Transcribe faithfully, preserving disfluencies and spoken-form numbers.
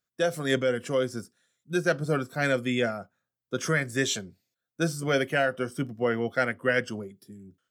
definitely a better choice. Is this episode is kind of the uh, the transition. This is where the character of Superboy will kind of graduate to